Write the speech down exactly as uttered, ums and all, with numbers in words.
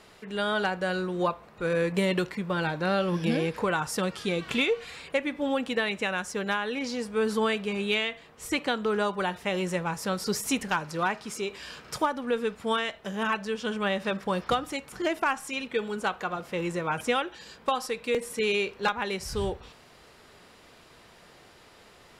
Là-dedans, ou gen document là-dedans, ou gen collation qui inclut. Et puis pour les gens qui sont dans l'international, ils ont juste besoin de gagner cinquante dollars pour la faire réservation sur le site radio, qui c'est w w w point radio changement f m point com. C'est très facile que les gens soient capables de faire réservation parce que c'est la palais sur